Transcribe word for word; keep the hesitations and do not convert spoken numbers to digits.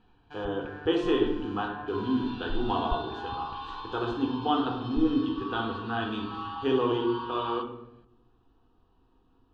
peseytymättömyyttä jumalallisena. Ja tällaiset niin vanhat munkit ja tämmöiset näin, niin heillä oli äh,